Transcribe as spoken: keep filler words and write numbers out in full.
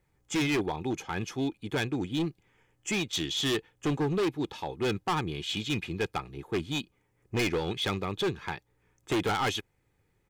近日网络传出一段录音，据指是中共内部讨论罢免习近平的党内会议，内容相当震撼。这段二十